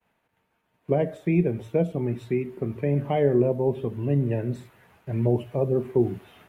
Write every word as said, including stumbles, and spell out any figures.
Flaxseed and sesame seed contain higher levels of lignans than most other foods.